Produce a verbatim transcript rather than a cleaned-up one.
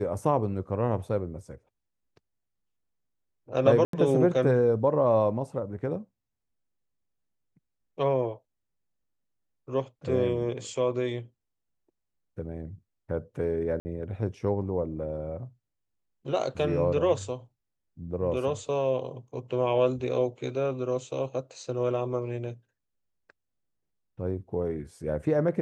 بيبقى صعب انه يكررها بسبب المسافه. انا طيب انت برضو سافرت كان بره مصر قبل كده؟ اه رحت آه، تمام. السعودية. تمام. كانت آه، يعني رحله شغل ولا لا، كان زياره؟ دراسة. دراسه. دراسة. كنت مع والدي او كده دراسة، خدت الثانوية العامة من هناك. طيب كويس، يعني في اماكن